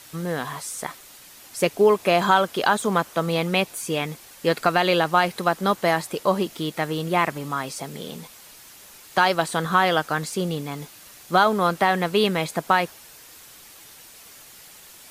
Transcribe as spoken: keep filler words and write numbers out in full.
myöhässä. Se kulkee halki asumattomien metsien, jotka välillä vaihtuvat nopeasti ohikiitäviin järvimaisemiin. Taivas on hailakan sininen. Vaunu on täynnä viimeistä paikkaa.